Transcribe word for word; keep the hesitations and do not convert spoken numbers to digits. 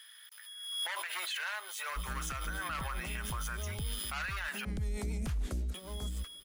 ما به هیچ رمز یا دورزده موانع حفاظتی برای انجام